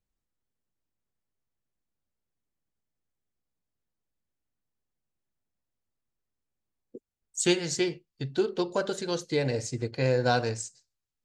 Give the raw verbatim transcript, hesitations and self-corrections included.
Sí, sí, sí. ¿Y tú, tú cuántos hijos tienes y de qué edades?